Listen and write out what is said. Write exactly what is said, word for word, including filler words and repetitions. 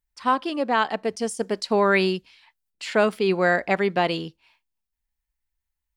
talking about a participatory trophy where everybody